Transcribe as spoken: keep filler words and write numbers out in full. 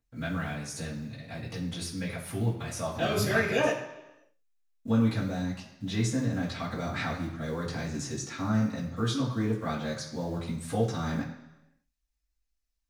memorized, and I didn't just make a fool of myself in That was those very good. seconds. When we come back, Jason and I talk about how he prioritizes his time and personal creative projects while working full time